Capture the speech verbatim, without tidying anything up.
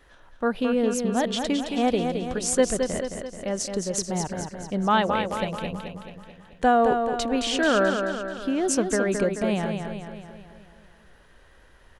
For he is much too heady and precipitate as to this matter, in my way of thinking. Though, to be sure, he is a very good man.